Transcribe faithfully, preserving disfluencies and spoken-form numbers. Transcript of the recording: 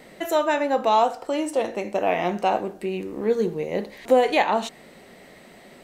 myself having a bath. Please don't think that I am. That would be really weird. But yeah, I'll